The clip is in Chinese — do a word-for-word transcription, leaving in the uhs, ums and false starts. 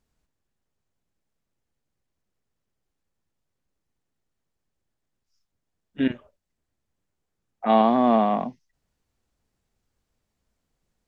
嗯。啊。